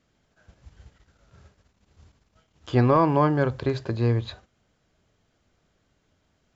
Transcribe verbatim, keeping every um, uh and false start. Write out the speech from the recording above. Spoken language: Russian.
кино номер триста девять